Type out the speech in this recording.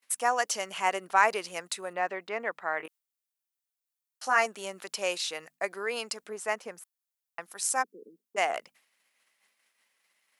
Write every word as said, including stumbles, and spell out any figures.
Skeleton had invited him to another dinner party. He declined the invitation, agreeing to present himself for supper instead.